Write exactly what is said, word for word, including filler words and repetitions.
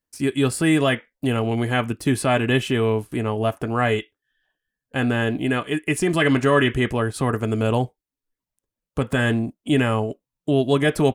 you'll see, like, you know, when we have the two-sided issue of, you know, left and right, and then, you know, it, it seems like a majority of people are sort of in the middle, but then, you know, we'll we'll get to a